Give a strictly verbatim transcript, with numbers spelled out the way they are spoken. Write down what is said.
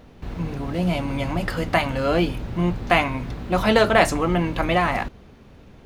มึงรู้ได้ไงมึงยังไม่เคยแต่งเลยมึงแต่งแล้วค่อยเลิกก็ได้สมมติมันทำไม่ได้อ่ะ